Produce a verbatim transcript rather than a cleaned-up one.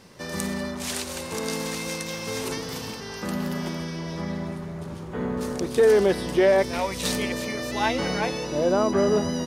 We see you, Mister Jack. Now we just need a few to fly in, right? Head on, brother.